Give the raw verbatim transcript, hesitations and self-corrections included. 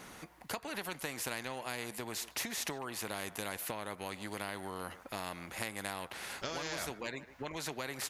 A couple of different things that I know. I there was two stories that I that I thought of while you and I were um, hanging out. Oh, one yeah. was the wedding. One was a wedding